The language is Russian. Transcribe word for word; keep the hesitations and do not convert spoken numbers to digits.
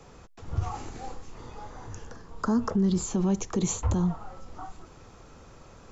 как нарисовать креста